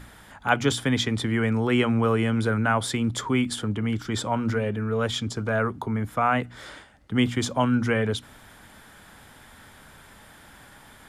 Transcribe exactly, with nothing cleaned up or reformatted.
I've just finished interviewing Liam Williams and I've now seen tweets from Demetrius Andrade in relation to their upcoming fight. Demetrius Andrade has